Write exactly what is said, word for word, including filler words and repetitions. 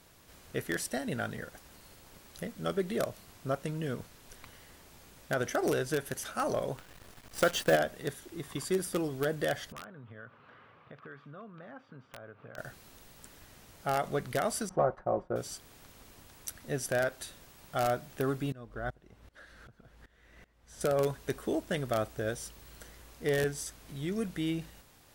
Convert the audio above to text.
if you're standing on the Earth. Okay, no big deal, nothing new. Now the trouble is if it's hollow, such that if, if you see this little red dashed line in here, if there's no mass inside of there, uh, what Gauss's law tells us is that uh, there would be no gravity. So the cool thing about this is you would be